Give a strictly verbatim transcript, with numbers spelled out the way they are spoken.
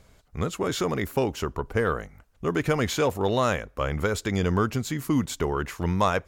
And that's why so many folks are preparing. They're becoming self-reliant by investing in emergency food storage from My